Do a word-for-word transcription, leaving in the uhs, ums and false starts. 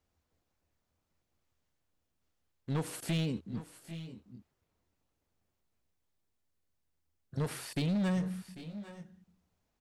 No fim, no fim, no fim, né? No fim, né?